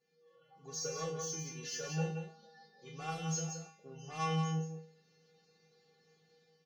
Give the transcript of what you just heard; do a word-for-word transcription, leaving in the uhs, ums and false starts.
gusaba gusubirishamo imanza ku mpamvu